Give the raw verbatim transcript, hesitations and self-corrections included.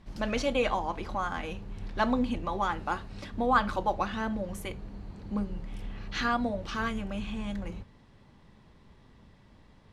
มันไม่ใช่ day off อีควายแล้วมึงเห็นเมื่อวานปะเมื่อวานเขาบอกว่าห้าโมงเสร็จมึงห้าโมงผ้ายังไม่แห้งเลย